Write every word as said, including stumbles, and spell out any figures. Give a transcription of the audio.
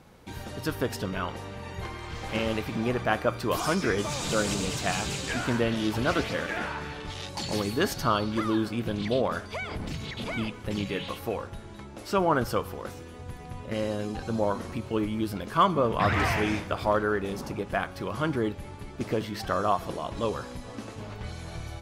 It's a fixed amount. And if you can get it back up to one hundred during the attack, you can then use another character. Only this time you lose even more heat than you did before. So on and so forth. And the more people you use in a combo, obviously, the harder it is to get back to one hundred because you start off a lot lower.